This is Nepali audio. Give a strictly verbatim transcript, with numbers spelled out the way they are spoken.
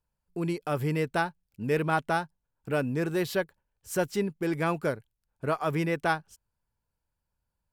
उनी अभिनेता, निर्माता र निर्देशक सचिन पिलगाउँकर र अभिनेता